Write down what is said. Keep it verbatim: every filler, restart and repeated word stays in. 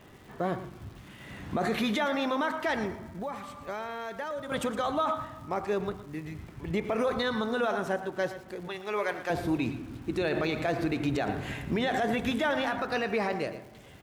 Faham? Maka kijang ni memakan buah uh, daun daripada syurga Allah, maka di, di, di perutnya mengeluarkan satu kas, mengeluarkan kasturi. Itulah yang panggil kasturi kijang. Minyak kasturi kijang ni apa kelebihan dia?